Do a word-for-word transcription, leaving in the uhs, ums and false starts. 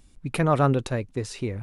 We cannot undertake this here.